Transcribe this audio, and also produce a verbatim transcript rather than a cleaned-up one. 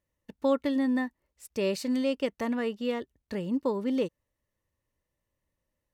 എയർപോർട്ടിൽ നിന്ന് സ്റ്റേഷനിലേക്ക് എത്താൻ വൈകിയാൽ ട്രെയിൻ പോവില്ലേ?